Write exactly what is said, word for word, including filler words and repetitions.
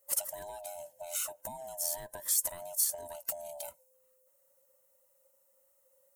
Технологии еще помнят запах страниц новой книги.